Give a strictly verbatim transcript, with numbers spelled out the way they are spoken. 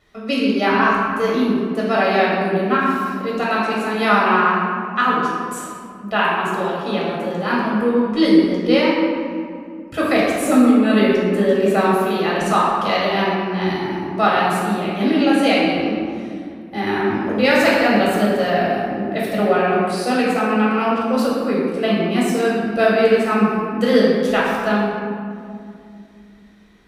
vilja att inte bara göra good enough, utan att liksom göra allt där man står hela tiden. Och då blir det projekt som mynnar ut i liksom fler saker än eh, bara ens egen lilla segling. Eh, och det har säkert ändrats lite efter åren också. Liksom, när man har hållit på så sjukt länge så behöver ju liksom drivkraften